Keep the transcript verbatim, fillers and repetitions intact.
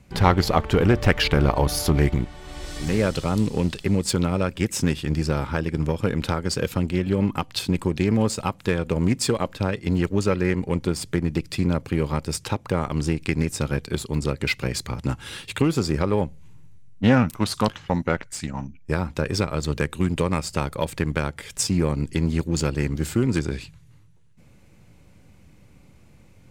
tagesaktuelle Textstelle auszulegen. Näher dran und emotionaler geht's nicht in dieser heiligen Woche im Tagesevangelium. Abt Nikodemus, Abt der Dormitio-Abtei in Jerusalem und des Benediktinerpriorates Tabgha am See Genezareth ist unser Gesprächspartner. Ich grüße Sie, hallo. Ja, grüß Gott vom Berg Zion. Ja, da ist er also, der Gründonnerstag auf dem Berg Zion in Jerusalem. Wie fühlen Sie sich?